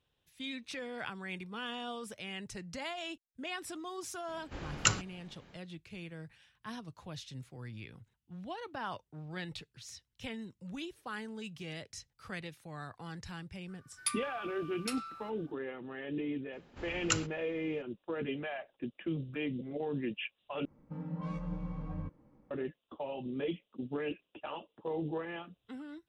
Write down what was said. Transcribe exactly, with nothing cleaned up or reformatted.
Future. I'm Randy Miles, and today, Mansa Musa, my financial educator, I have a question for you. What about renters? Can we finally get credit for our on-time payments? Yeah, there's a new program, Randy, that Fannie Mae and Freddie Mac, the two big mortgage un- called Make Rent Count program. Mm-hmm.